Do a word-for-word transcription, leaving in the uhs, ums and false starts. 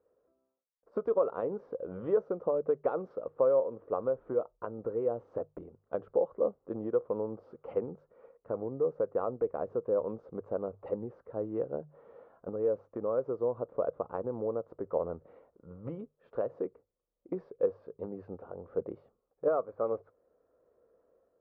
Südtirol eins, wir sind heute ganz Feuer und Flamme für Andrea Seppi. Ein Sportler, den jeder von uns kennt. Kein Wunder, seit Jahren begeistert er uns mit seiner Tenniskarriere. Andreas, die neue Saison hat vor etwa einem Monat begonnen. Wie stressig ist es in diesen Tagen für dich? Ja, besonders